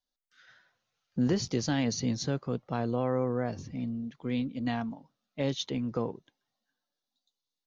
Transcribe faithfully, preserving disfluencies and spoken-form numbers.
This design is encircled by laurel wreath in green enamel, edged in gold.